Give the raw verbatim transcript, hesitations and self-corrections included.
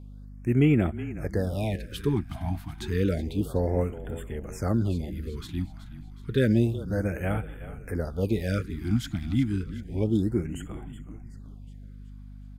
Vi mener, at der er et stort behov for at tale om de forhold, der skaber sammenhæng i vores liv, og dermed, hvad der er, eller hvad det er, vi ønsker i livet, og hvad vi ikke ønsker.